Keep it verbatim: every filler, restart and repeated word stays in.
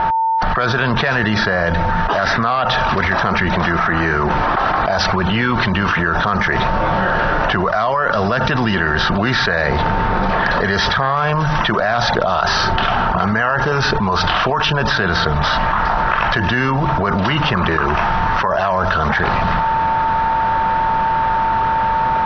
President Kennedy said, ask not what your country can do for you, ask what you can do for your country. To our elected leaders, we say, it is time to ask us, America's most fortunate citizens, to do what we can do for our country.